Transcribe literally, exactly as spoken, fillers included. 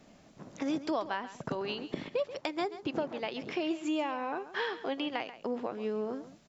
and then two of us going and then people will be like you crazy ah only like both of you